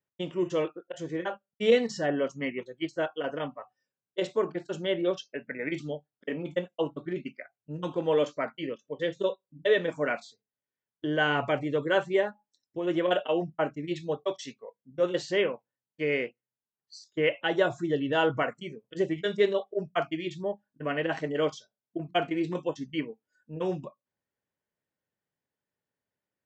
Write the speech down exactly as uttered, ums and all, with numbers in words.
Incluso la sociedad piensa en los medios. Aquí está la trampa. Es porque estos medios, el periodismo, permiten autocrítica, no como los partidos. Pues esto debe mejorarse. La partidocracia puede llevar a un partidismo tóxico. Yo deseo que, que haya fidelidad al partido. Es decir, yo entiendo un partidismo de manera generosa, un partidismo positivo, no un